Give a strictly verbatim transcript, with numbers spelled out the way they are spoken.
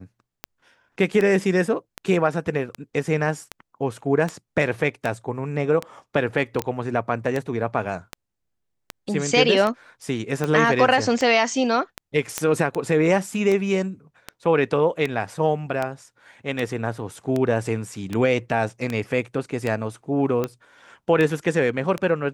¿Qué quiere decir eso? Que vas a tener escenas oscuras perfectas, con un negro perfecto, como si la pantalla estuviera apagada. ¿Sí ¿En me entiendes? serio? Sí, esa es la Ah, con diferencia. razón se ve así, ¿no? Ex- o sea, co- se ve así de bien, sobre todo en las sombras, en escenas oscuras, en siluetas, en efectos que sean oscuros. Por eso es que se ve mejor, pero no,